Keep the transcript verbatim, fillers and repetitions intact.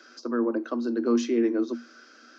customer when it comes to negotiating as